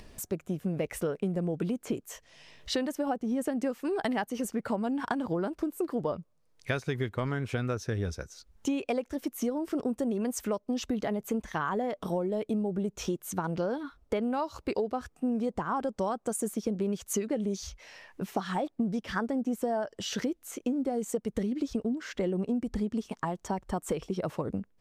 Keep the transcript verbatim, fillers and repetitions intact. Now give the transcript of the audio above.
Perspektivenwechsel in der Mobilität. Schön, dass wir heute hier sein dürfen. Ein herzliches Willkommen an Roland Punzengruber. Herzlich willkommen, schön, dass ihr hier seid. Die Elektrifizierung von Unternehmensflotten spielt eine zentrale Rolle im Mobilitätswandel. Dennoch beobachten wir da oder dort, dass sie sich ein wenig zögerlich verhalten. Wie kann denn dieser Schritt in dieser betrieblichen Umstellung, im betrieblichen Alltag tatsächlich erfolgen?